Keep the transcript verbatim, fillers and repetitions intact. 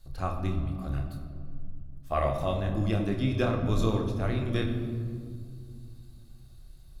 تقدیم می کند. فراخوان گویندگی در بزرگترین و